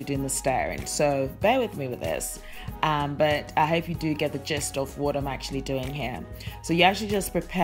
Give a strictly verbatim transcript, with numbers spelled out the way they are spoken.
doing the stirring, so bear with me with this, um, but I hope you do get the gist of what I'm actually doing here. So you actually just prepare